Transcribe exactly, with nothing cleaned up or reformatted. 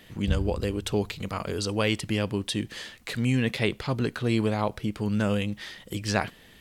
you know, what they were talking about. It was a way to be able to communicate publicly without people knowing exactly